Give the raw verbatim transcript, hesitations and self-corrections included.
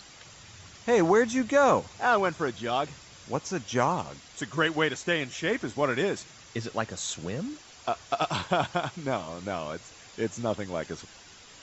Hey, where'd you go? I went for a jog. What's a jog? It's a great way to stay in shape is what it is. Is it like a swim? Uh, uh, no, no, it's, it's nothing like a swim.